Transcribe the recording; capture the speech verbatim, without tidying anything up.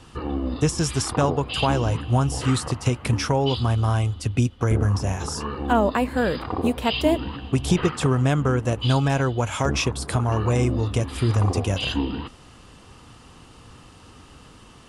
This is the spellbook Twilight once used to take control of my mind to beat Braeburn's ass. Oh, I heard. You kept it? We keep it to remember that no matter what hardships come our way, we'll get through them together.